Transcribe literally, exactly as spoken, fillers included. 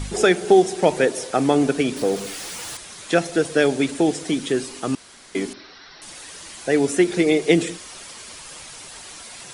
Also false prophets among the people, just as there will be false teachers among you. They will secretly introduce